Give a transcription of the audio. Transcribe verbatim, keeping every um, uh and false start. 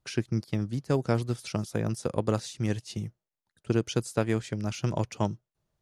Krzyknikiem witał każdy wstrząsający obraz śmierci, który przedstawiał się naszym oczom.